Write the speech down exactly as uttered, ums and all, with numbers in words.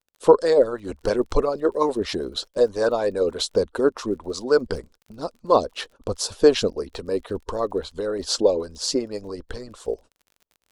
For air, you'd better put on your overshoes. And then I noticed that Gertrude was limping, not much, but sufficiently to make her progress very slow and seemingly painful.